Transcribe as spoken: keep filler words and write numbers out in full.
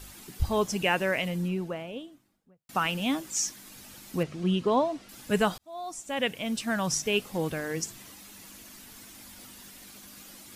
pull together in a new way with finance, with legal, with a whole set of internal stakeholders